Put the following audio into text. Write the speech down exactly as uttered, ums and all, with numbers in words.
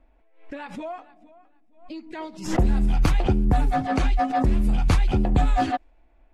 Travou? Então destrava.